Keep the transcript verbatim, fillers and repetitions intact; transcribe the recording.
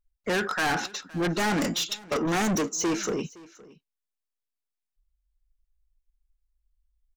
aircraft were damaged but landed safely.